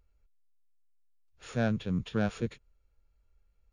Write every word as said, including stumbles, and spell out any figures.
Phantom traffic.